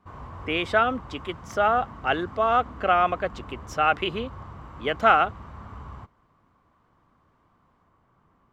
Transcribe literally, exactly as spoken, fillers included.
तेषां चिकित्सा अल्पाक्रामकचिकित्साभिः यथा